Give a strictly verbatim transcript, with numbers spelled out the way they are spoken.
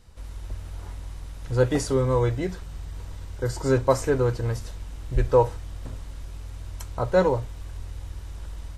Записываю новый бит, так сказать, последовательность битов от Эрла.